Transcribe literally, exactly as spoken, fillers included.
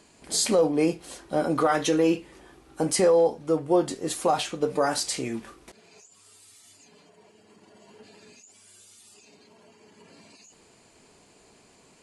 slowly uh, and gradually until the wood is flush with the brass tube.